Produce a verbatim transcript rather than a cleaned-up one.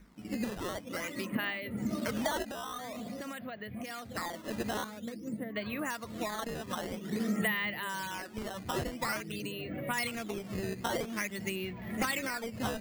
It's awkward because it's not about so much what the scale says. It's about making sure that you have a quality of life that, uh, you know, fighting diabetes, fighting obesity, fighting heart disease, fighting all these